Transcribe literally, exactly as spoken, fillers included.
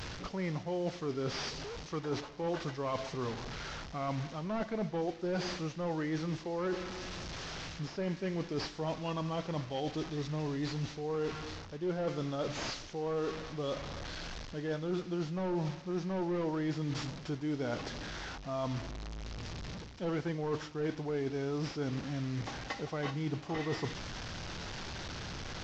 clean hole for this for this bolt to drop through. Um, I'm not going to bolt this. There's no reason for it. The same thing with this front one. I'm not going to bolt it. There's no reason for it. I do have the nuts for it, but again, there's there's no there's no real reason to do that. Um, everything works great the way it is, and and if I need to pull this